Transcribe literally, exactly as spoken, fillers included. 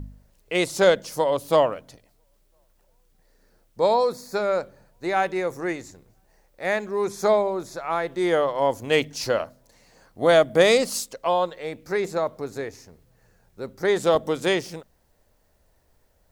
a search for authority. Both uh, the idea of reason and Rousseau's idea of nature were based on a presupposition, the presupposition